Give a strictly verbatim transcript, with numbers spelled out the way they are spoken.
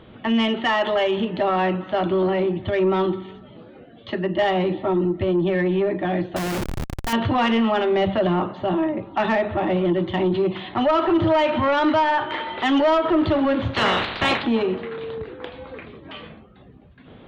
And then sadly he died suddenly three months to the day from being here a year ago, so that's why I didn't want to mess it up. So I hope I entertained you. And welcome to Lake Moorumba and welcome to Woodstock. Thank you.